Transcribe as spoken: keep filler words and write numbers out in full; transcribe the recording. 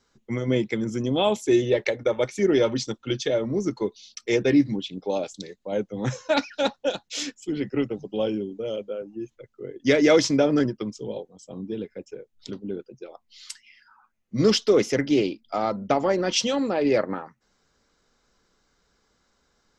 мейками занимался, и я, когда боксирую, я обычно включаю музыку, и это ритм очень классный, поэтому... Слушай, круто подловил, да, да, есть такое. Я, я очень давно не танцевал, на самом деле, хотя люблю это дело. Ну что, Сергей, давай начнем, наверное.